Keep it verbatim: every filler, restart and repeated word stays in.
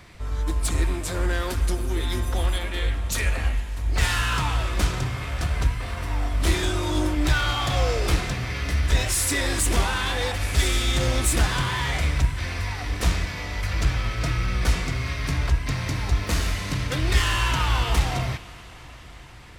It didn't turn out the way you wanted it, did it? Now you know this is what it feels like.